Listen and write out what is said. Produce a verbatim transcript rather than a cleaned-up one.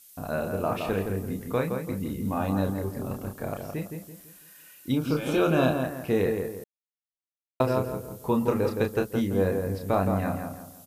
uh, della hash rate del Bitcoin, quindi i miner che continuano ad attaccarsi. Inflazione che contro le aspettative in Spagna